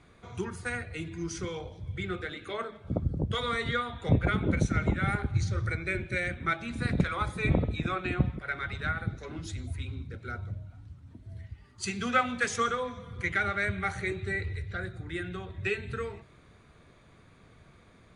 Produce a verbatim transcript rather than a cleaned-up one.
Dulce e incluso vinos de licor, todo ello con gran personalidad y sorprendentes matices que lo hacen idóneo para maridar con un sinfín de platos. Sin duda un tesoro que cada vez más gente está descubriendo dentro